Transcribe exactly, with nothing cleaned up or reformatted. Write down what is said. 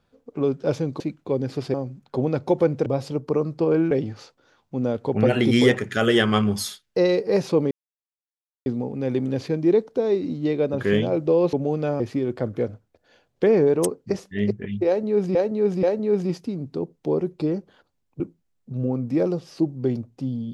lo hacen co- sí, con eso, se, como una copa entre, va a ser pronto el ellos, una copa Una tipo, liguilla que acá le llamamos. eh, eso mismo, una eliminación directa y llegan al Ok, final dos como una, decir, el campeón. Pero ok, ok. este año es de años y años distinto porque Mundial sub veinte